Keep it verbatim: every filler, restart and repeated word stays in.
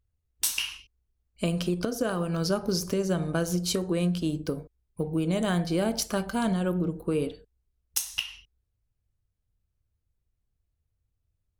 Enkaito zaawe nooza kuziteeza mubazi ki ogw'enkaito ogwine erangi ya kitaka nari ogurikwera?